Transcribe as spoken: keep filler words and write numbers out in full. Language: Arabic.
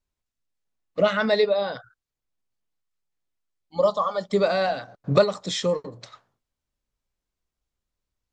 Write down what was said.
راح عمل ايه بقى؟ مراته عملت ايه بقى؟ بلغت الشرطه.